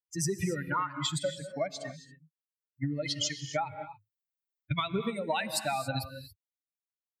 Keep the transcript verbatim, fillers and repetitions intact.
It's as if you are not. You should start to question your relationship with God. Am I living a lifestyle that is